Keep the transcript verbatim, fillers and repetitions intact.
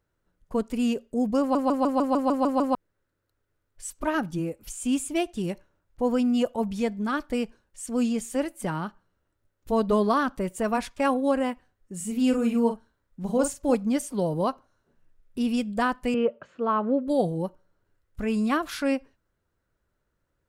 котрі убивають. Справді, всі святі повинні об'єднати свої серця, подолати це важке горе з вірою в Господнє Слово і віддати славу Богу, прийнявши